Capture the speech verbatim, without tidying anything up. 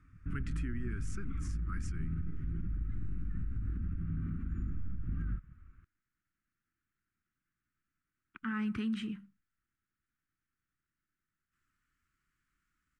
Twenty-two years since, I see. Ah, entendi.